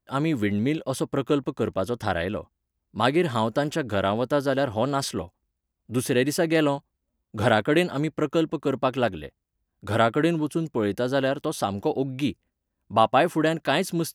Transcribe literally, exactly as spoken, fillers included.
आमी विंडमील असो प्रकल्प करपाचो थारायलो. मागीर हांव तांच्या घरा वतां जाल्यार हो नासलो. दुसऱ्या दिसा गेलों. घराकडेन आमी प्रकल्प करपाक लागले. घराकडेन वचून पळयता जाल्यार तो सामको ओग्गी. बापायफुड्यान कांयच मस्ती